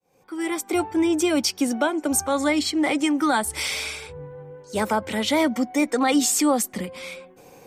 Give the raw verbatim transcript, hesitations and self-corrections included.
Вы растрепанные девочки с бантом, сползающим на один глаз. Я воображаю, будто это мои сестры.